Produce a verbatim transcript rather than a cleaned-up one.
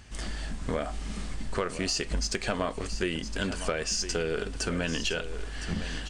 well, quite a few seconds to come up with the interface to, to manage it.